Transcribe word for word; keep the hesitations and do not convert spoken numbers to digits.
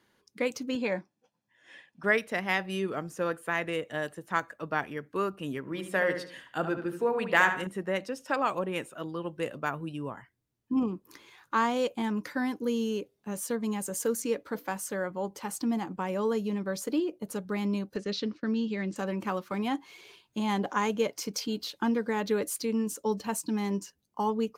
Great to be here. Great to have you. I'm so excited uh, to talk about your book and your research. Uh, but before we dive into that, just tell our audience a little bit about who you are. Hmm. I am currently uh, serving as Associate Professor of Old Testament at Biola University. It's a brand new position for me here in Southern California. And I get to teach undergraduate students Old Testament all week